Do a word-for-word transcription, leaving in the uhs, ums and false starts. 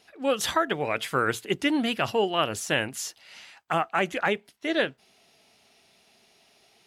Well, it's hard to watch first. It didn't make a whole lot of sense. Uh, I, I did a